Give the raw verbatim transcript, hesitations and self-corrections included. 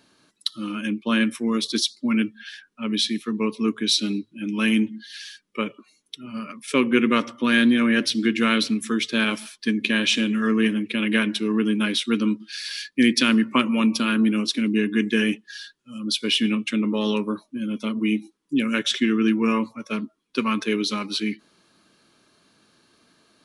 uh, and playing for us. Disappointed, obviously, for both Lucas and, and Lane, but uh, felt good about the plan. You know, we had some good drives in the first half, didn't cash in early, and then kind of got into a really nice rhythm. Anytime you punt one time, you know, it's going to be a good day, um, especially when you don't turn the ball over. And I thought we, you know, executed really well. I thought Devontae was obviously